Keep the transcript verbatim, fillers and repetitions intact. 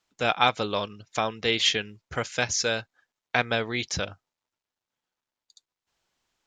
the Avalon Foundation Professor Emerita.